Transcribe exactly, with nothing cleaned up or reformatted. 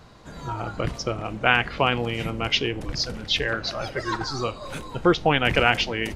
Uh, but uh, I'm back finally, and I'm actually able to sit in a chair, so I figured this is a, the first point I could actually